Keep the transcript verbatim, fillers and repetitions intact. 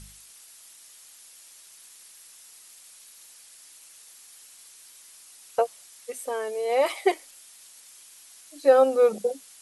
Bir saniye. Şu an durdum.